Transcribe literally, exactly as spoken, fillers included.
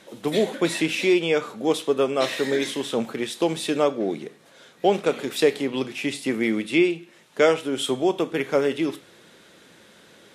двух посещениях Господом нашим Иисусом Христом синагоги. Он, как и всякий благочестивый иудей, каждую субботу приходил